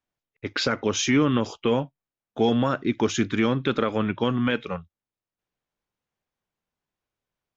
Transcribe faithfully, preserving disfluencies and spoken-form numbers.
εξακόσια οκτώ κόμμα είκοσι τρία τετραγωνικών μέτρων.